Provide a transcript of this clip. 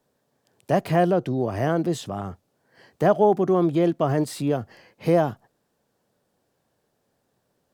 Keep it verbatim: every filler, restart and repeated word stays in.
Der kalder du, og Herren vil svare. Der råber du om hjælp, og han siger, her